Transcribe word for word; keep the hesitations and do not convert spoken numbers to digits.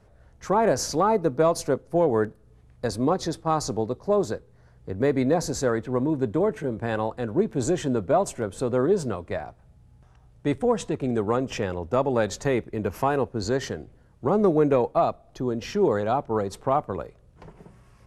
Try to slide the belt strip forward as much as possible to close it. It may be necessary to remove the door trim panel and reposition the belt strip so there is no gap. Before sticking the run channel double-edged tape into final position, run the window up to ensure it operates properly.